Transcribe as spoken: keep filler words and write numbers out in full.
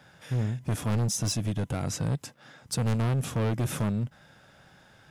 Mhm. Wir freuen uns, dass ihr wieder da seid, zu einer neuen Folge von